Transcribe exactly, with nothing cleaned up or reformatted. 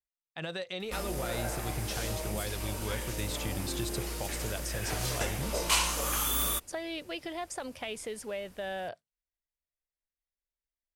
And are there any other ways that we can change the way that we work with these students just to foster that sense of relatedness? So we could have some cases where the